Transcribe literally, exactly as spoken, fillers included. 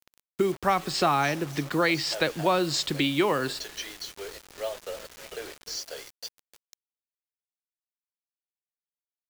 who prophesied of the grace that was to be yours. To Jude's rather fluid state.